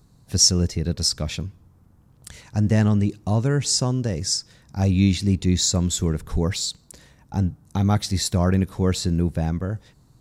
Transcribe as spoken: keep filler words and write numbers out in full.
facilitate a discussion. And then on the other Sundays, I usually do some sort of course. And I'm actually starting a course in November.